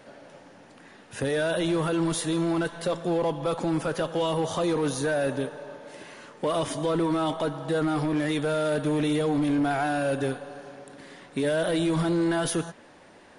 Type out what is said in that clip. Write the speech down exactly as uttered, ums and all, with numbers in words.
فيا أيها المسلمون اتقوا ربكم فتقواه خير الزاد وأفضل ما قدمه العباد ليوم المعاد. يا أيها الناس